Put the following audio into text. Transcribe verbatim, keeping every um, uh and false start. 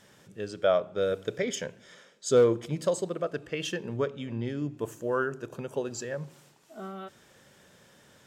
is about the, the patient. So can you tell us a little bit about the patient and what you knew before the clinical exam? Uh,